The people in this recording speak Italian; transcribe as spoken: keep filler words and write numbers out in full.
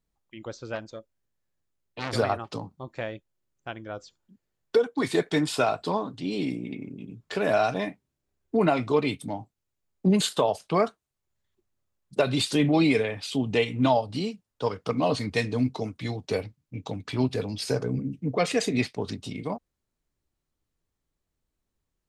in questo senso. Esatto. Ok, la ringrazio. Per cui si è pensato di creare un algoritmo, un software da distribuire su dei nodi, dove per nodo si intende un computer, un computer, un server, un, un qualsiasi dispositivo,